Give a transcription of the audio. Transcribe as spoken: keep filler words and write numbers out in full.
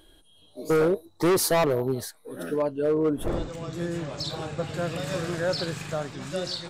तीस साल हो गई। उसके बाद जो है वो बच्चा को गया तो रिश्तेदार के